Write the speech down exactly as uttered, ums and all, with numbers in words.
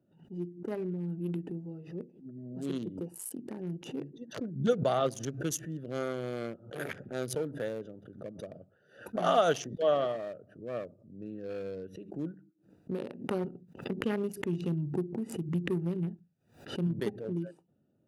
J'ai tellement envie de te voir jouer parce que tu Oui. étais si talentueux. Des trucs de base, je peux suivre un un solfège, un truc comme ça. Ouais. Ah, je suis pas tu vois? Mais heu, c'est cool. Mais bon, un pianiste que j'aime beaucoup, c'est Beethoven, hein. J'aime beaucoup les Beethoven.